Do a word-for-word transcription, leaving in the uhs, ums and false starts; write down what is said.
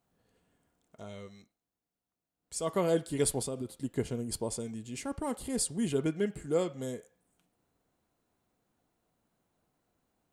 Euh, c'est encore elle qui est responsable de toutes les cochonneries qui se passent à N D G. Je suis un peu en crise. Oui, j'habite même plus là, mais...